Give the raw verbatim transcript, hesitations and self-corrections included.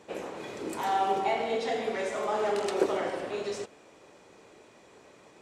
um, and H I V rates among young women of color ages